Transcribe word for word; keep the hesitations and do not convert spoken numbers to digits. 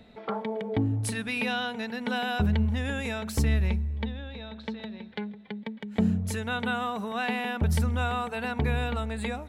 To be young and in love in New York City, New York City. To not know who I am, but still know that I'm good long as you're